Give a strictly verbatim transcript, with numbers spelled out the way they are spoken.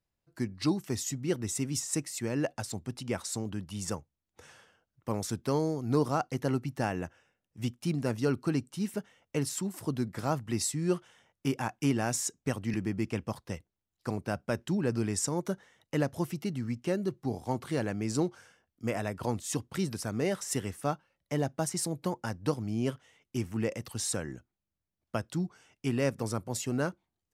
que Joe fait subir des sévices sexuels à son petit garçon de dix ans. Pendant ce temps, Nora est à l'hôpital. Victime d'un viol collectif, elle souffre de graves blessures et a hélas perdu le bébé qu'elle portait. Quant à Patou, l'adolescente, elle a profité du week-end pour rentrer à la maison, mais à la grande surprise de sa mère, Serefa, elle a passé son temps à dormir et voulait être seule. Patou, élève dans un pensionnat,